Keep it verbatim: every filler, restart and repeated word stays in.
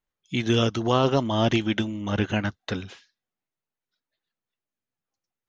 இது அதுவாக மாறிவிடும் மறுகணத்தில்.